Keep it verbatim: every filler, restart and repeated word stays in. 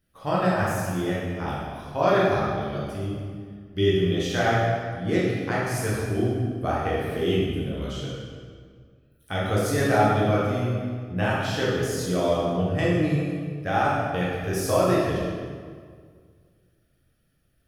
کان اصلی هر کار تبلیغاتی بدون شک یک عکس خوب و حرفه‌ای میتونه باشه. عکاسی تبلیغاتی نقش بسیار مهمی در اقتصاد کشور